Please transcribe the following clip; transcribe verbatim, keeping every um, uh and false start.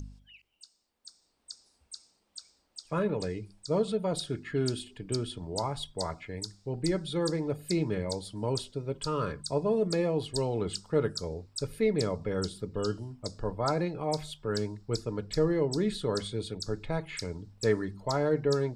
Finally, those of us who choose to do some wasp watching will be observing the females most of the time. Although the male's role is critical, the female bears the burden of providing offspring with the material resources and protection they require during